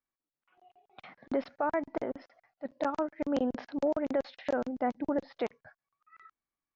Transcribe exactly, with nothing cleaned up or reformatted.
Despite this, the town remains more industrial than touristic.